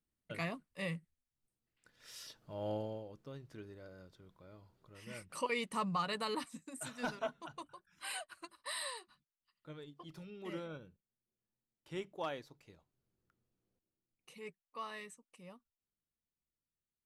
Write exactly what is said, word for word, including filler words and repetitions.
할까요? 네. 어, 어떤 힌트를 드려야 좋을까요? 그러면, 거의 답 말해달라는 수준으로. 그러면 이, 이 네. 동물은 개과에 속해요. 객과에 속해요?